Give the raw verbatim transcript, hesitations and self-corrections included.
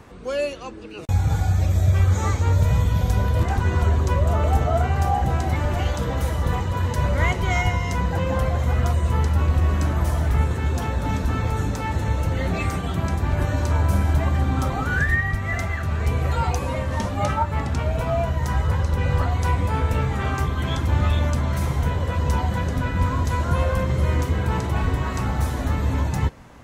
Way up in the...